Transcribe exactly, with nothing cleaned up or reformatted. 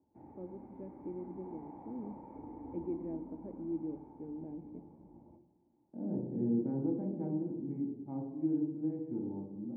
Fazla sıcak gelebilir gerçi ama Ege biraz daha iyi bir opsiyon belki. Evet, e, ben zaten kendim bir tatil yöresinde yaşıyorum aslında.